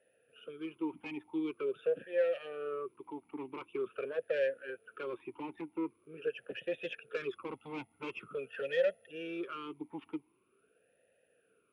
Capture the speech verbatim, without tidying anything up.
съм виждал в тенис клубовете в София, доколкото разбрах и в страната е, е такава ситуацията. Мисля, че почти всички тенис кортове вече функционират и а, допускат